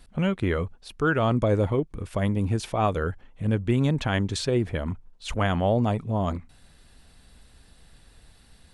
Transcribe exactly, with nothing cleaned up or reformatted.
Pinocchio, spurred on by the hope of finding his father and of being in time to save him, swam all night long.